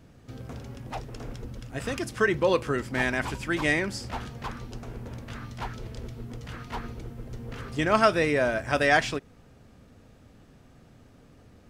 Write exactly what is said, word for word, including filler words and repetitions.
I think it's pretty bulletproof, man, after three games. You know how they, uh, how they actually...